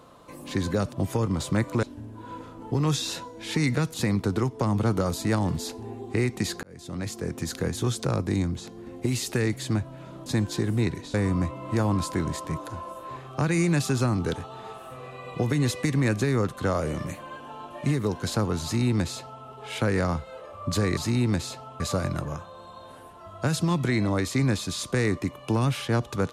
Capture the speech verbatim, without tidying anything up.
Šis gads un formas meklē, un uz šī gadsimta drupām radās jauns ētiskais un estētiskais uzstādījums, izteiksme, simts ir miris, jauna stilistika. Arī Inese Zandere un viņas pirmie dzējoļu krājumi ievilka savas zīmes šajā dzēja zīmes ainavā. Esmu apbrīnojis Ineses spēju tik plaši aptvert